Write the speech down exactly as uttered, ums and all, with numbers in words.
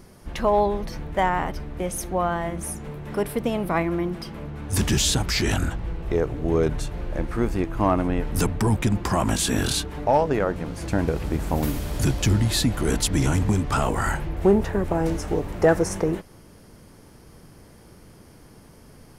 Told that this was good for the environment. The deception. It would improve the economy. The broken promises. All the arguments turned out to be phony. The dirty secrets behind wind power. Wind turbines will devastate